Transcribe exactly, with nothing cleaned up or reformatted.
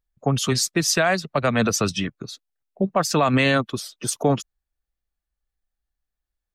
condições especiais de pagamento dessas dívidas, com parcelamentos, descontos